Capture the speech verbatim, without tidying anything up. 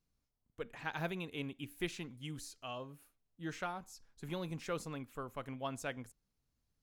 but ha- having an, an efficient use of your shots. So if you only can show something for fucking one second,